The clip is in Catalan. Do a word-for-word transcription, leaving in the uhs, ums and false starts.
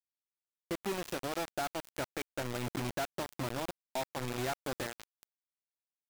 coneixedores dades que afecten la intimitat dels menors o familiars atesos.